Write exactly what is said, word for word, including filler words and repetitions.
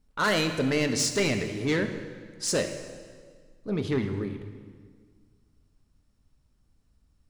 I ain't the man to stand it, you hear? Say, let me hear you read.